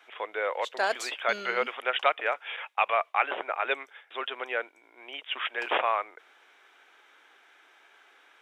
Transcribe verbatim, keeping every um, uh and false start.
von der Ordnungswidrigkeitenbehörde von der Stadt, ja. Aber alles in allem sollte man ja nie zu schnell fahren.